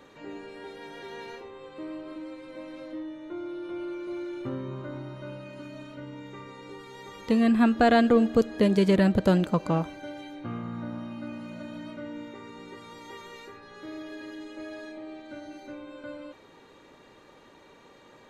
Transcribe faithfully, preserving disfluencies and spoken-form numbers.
Dengan hamparan rumput dan jajaran beton kokoh.